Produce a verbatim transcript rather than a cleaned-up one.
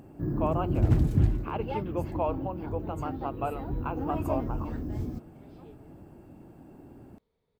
کار نکردم. هر کی میگفت کار کن میگفتم من تنبلم، از من کار نکن.